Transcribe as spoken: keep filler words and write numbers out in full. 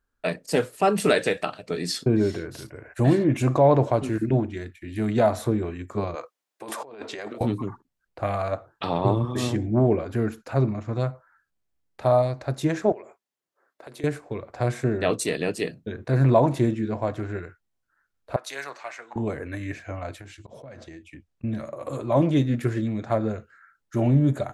哎，再翻出来再打多一次。对对对对对，荣誉值高的话就是路结局，就亚瑟有一个不错的结果吧，嗯哼。他啊。醒悟了，就是他怎么说他他他接受了，他接受了，他是了解了解。对，但是狼结局的话就是他接受他是恶人的一生了，就是个坏结局。那呃，狼结局就是因为他的荣誉感